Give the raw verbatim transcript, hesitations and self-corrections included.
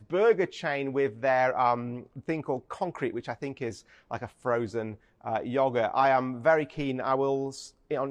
burger chain with their um, thing called Concrete, which I think is like a frozen uh, yogurt. I am very keen. I will on